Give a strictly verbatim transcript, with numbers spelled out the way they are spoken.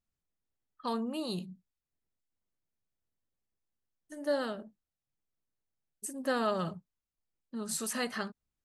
好腻，真的真的那种蔬菜汤。